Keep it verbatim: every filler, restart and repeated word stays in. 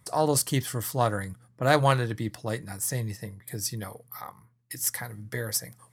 all those keeps were fluttering, but I wanted to be polite and not say anything because, you know, um, it's kind of embarrassing.